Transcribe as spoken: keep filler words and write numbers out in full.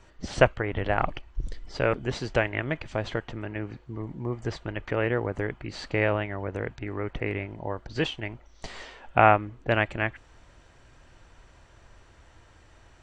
separated out. So this is dynamic. If I start to move, move this manipulator, whether it be scaling or whether it be rotating or positioning, um, then I can actually